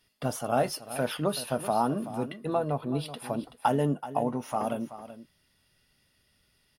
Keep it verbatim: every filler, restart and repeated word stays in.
Das Reißverschlussverfahren wird immer noch nicht von allen Autofahrern